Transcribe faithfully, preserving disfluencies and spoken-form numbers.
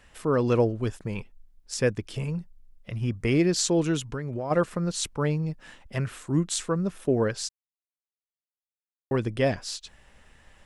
for a little with me," said the king, and he bade his soldiers bring water from the spring and fruits from the forest for the guest.